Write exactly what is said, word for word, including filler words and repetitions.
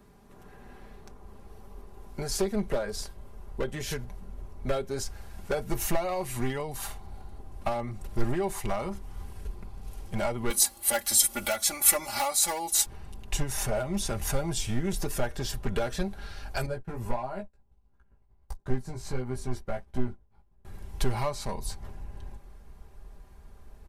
In the second place, what you should notice that the flow of real, um, the real flow, in other words, factors of production from households to firms, and firms use the factors of production and they provide goods and services back to, to households.